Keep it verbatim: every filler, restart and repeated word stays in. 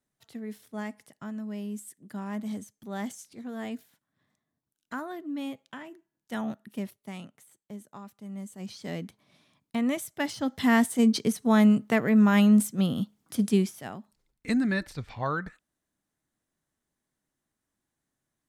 to reflect on the ways God has blessed your life, I'll admit I don't give thanks as often as I should. And this special passage is one that reminds me to do so. In the midst of hard